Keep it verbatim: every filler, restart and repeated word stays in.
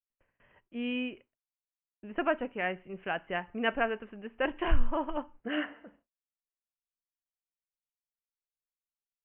I zobacz, jaka jest inflacja. Mi naprawdę to wtedy starczało.